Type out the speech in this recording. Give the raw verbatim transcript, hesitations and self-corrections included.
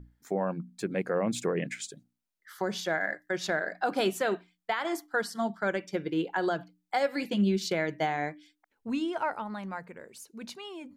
form to make our own story interesting. For sure, for sure. Okay, so that is personal productivity. I loved everything you shared there. We are online marketers, which means